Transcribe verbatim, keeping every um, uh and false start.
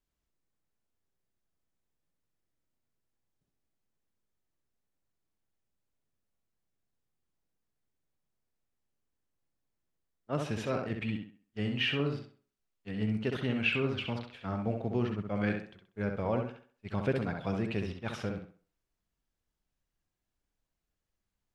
Non, c'est ça. Et puis, il y a une chose, il y a une quatrième chose, je pense que tu fais un bon combo, je me permets de te couper la parole, c'est qu'en fait, on a croisé quasi personne.